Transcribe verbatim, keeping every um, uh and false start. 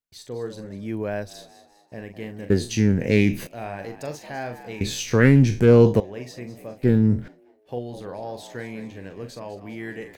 stores in the U S, and again, that is June eighth. Uh, it does have a strange build. The lacing fucking holes are all strange, and it looks all weird. It